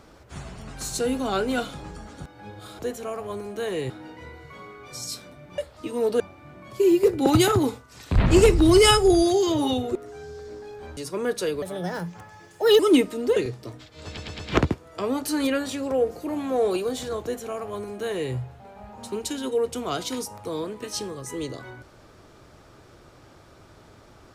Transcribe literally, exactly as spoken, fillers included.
진짜 이거 아니야. 데이트를 하러 갔는데 진짜 이건 어디 이게, 이게 뭐냐고 이게 뭐냐고. 이 선멸자 이거 주는 거야. 어 이건 예쁜데? 알겠다. 아무튼 이런 식으로 코로모 이번 시즌 업데이트를 하러 갔는데 전체적으로 좀 아쉬웠던 패치인 것 같습니다.